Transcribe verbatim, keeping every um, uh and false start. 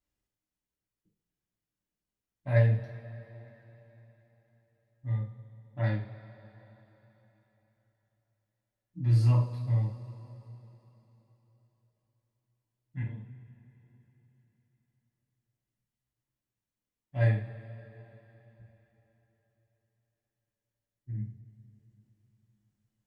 ايوه. اه. ايوه. بالظبط. اه. مم. ايوه. مم.